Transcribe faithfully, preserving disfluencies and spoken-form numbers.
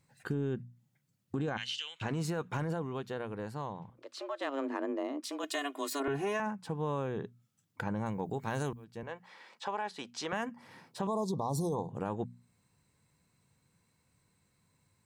그 우리가 아시죠? 반의사 반의사 불벌죄라 그래서 그러니까 친고죄하고 좀 다른데 친고죄는 고소를 해야 처벌 가능한 거고 반의사 불벌죄는 처벌할 수 있지만 처벌하지 마세요라고